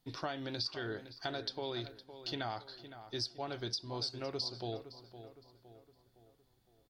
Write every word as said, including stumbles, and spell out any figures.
Prime Minister Anatoly Kinakh is one of its most noticeable